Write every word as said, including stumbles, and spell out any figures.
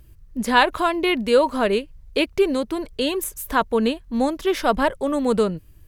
ঝাড়খণ্ডের দেওঘরে একটি নতুন এইমস স্থাপনে মন্ত্রিসভার অনুমোদন